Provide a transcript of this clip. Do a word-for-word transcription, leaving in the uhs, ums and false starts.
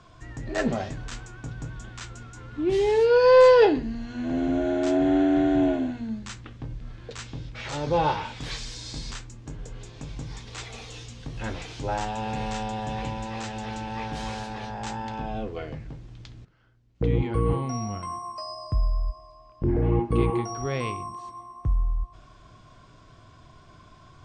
Ganun ba? Aba. Ano? Flower. Do your homework. Get good grades.